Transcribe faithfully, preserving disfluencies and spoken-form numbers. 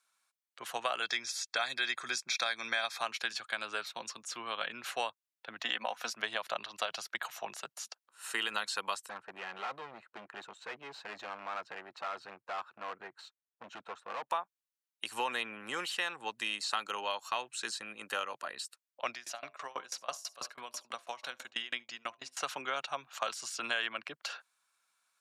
Bevor wir allerdings da hinter die Kulissen steigen und mehr erfahren, stell dich auch gerne selbst mal unseren ZuhörerInnen vor, damit die eben auch wissen, wer hier auf der anderen Seite des Mikrofons sitzt. Vielen Dank, Sebastian, für die Einladung. Ich bin Christos Tsegis, Regional Manager E V Charging, Dach, Nordics und Südosteuropa. Ich wohne in München, wo die Sungrow auch Hauptsitz in Intereuropa ist. Und die Sungrow ist was? Was können wir uns darunter vorstellen für diejenigen, die noch nichts davon gehört haben, falls es denn ja jemand gibt?